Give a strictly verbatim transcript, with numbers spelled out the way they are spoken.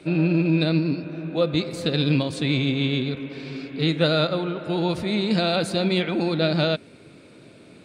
وبئس المصير إذا ألقوا فيها سمعوا لها